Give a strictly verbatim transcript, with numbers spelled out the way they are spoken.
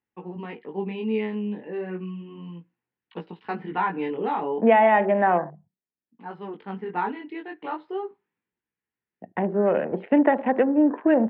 Ruma Rumänien, ähm, das ist doch Transsilvanien, oder auch? Ja, ja, genau. Also Transsilvanien direkt, glaubst du? Also ich finde, das hat irgendwie einen coolen